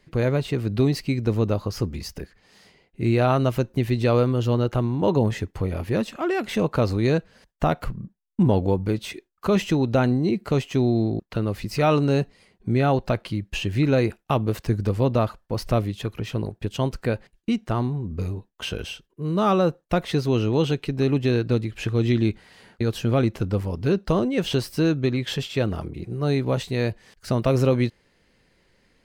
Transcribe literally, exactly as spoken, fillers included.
pojawia się w duńskich dowodach osobistych. Ja nawet nie wiedziałem, że one tam mogą się pojawiać, ale jak się okazuje, tak mogło być. Kościół Danii, kościół ten oficjalny, miał taki przywilej, aby w tych dowodach postawić określoną pieczątkę i tam był krzyż. No ale tak się złożyło, że kiedy ludzie do nich przychodzili i otrzymywali te dowody, to nie wszyscy byli chrześcijanami. No i właśnie chcą tak zrobić,